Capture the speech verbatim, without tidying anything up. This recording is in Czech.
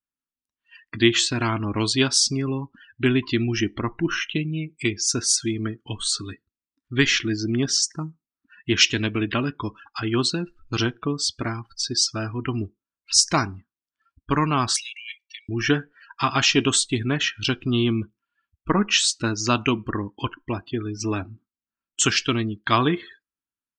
Když se ráno rozjasnilo, byli ti muži propuštěni i se svými osly. Vyšli z města, ještě nebyli daleko a Josef řekl správci svého domu: Vstaň, pronásleduj ty muže a až je dostihneš, řekni jim: proč jste za dobro odplatili zlem? Což to není kalich,